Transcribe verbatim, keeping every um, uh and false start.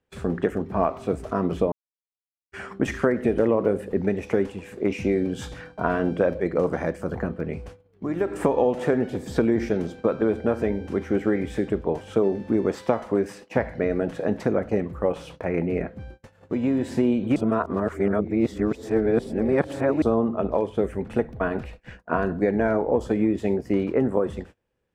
from different parts of Amazon, which created a lot of administrative issues and a big overhead for the company. We looked for alternative solutions, but there was nothing which was really suitable, so we were stuck with Checkmate until I came across Payoneer. We use the user map service and also from ClickBank, and we are now also using the invoicing